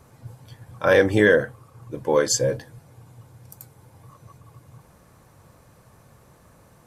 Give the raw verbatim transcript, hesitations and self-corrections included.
"I am here," the boy said.